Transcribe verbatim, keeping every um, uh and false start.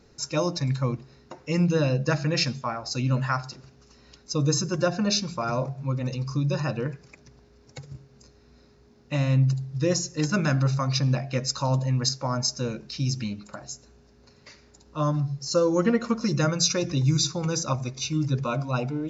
skeleton code in the definition file, so you don't have to. So this is the definition file. We're going to include the header, and this is a member function that gets called in response to keys being pressed. Um, so we're going to quickly demonstrate the usefulness of the QDebug library.